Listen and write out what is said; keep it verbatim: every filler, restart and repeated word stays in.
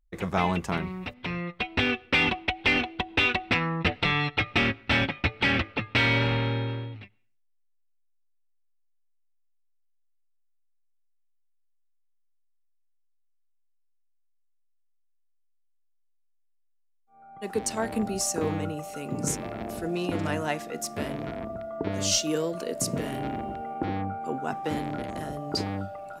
Like a Valentine. A guitar can be so many things. For me, in my life, it's been a shield, it's been a weapon, and